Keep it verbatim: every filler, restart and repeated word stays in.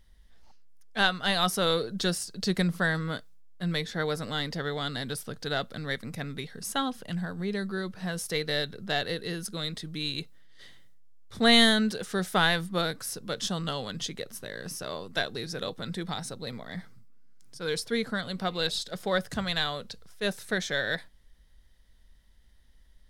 Um, I also, just to confirm and make sure I wasn't lying to everyone, I just looked it up, and Raven Kennedy herself in her reader group has stated that it is going to be planned for five books, but she'll know when she gets there. So that leaves it open to possibly more. So there's three currently published, a fourth coming out, fifth for sure.